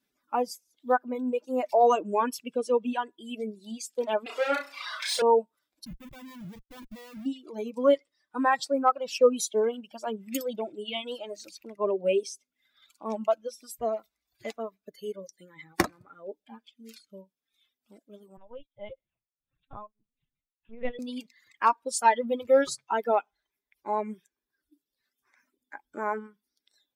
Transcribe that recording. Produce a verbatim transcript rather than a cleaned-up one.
I recommend making it all at once because it will be uneven yeast and everything. So to put that in the label it. I'm actually not going to show you stirring because I really don't need any and it's just going to go to waste. Um, but this is the type of potato thing I have when I'm out, actually, so I don't really want to waste it. Um, you're going to need apple cider vinegars. I got, um, um,